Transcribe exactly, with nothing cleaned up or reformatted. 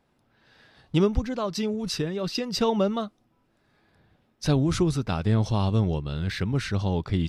你们不知道进屋前要先敲门吗？在无数次打电话问我们什么时候可以